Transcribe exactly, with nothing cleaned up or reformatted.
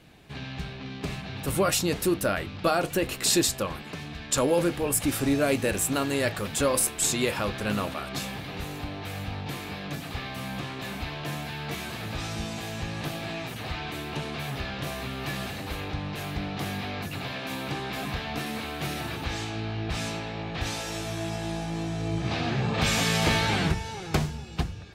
To właśnie tutaj Bartek Krzysztoń, czołowy polski freerider znany jako Joss, przyjechał trenować.